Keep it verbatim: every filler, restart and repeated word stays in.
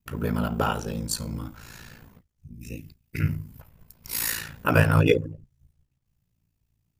problema alla base, insomma. Sì. Vabbè, no, io...